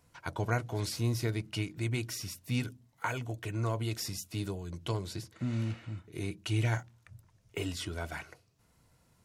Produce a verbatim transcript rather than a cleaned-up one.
a cobrar conciencia de que debe existir algo que no había existido entonces, uh-huh. eh, que era el ciudadano.